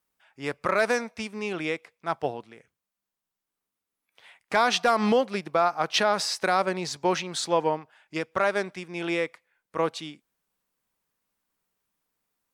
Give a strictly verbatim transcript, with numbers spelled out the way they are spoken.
je preventívny liek na pohodlie. Každá modlitba a čas strávený s Božím slovom je preventívny liek proti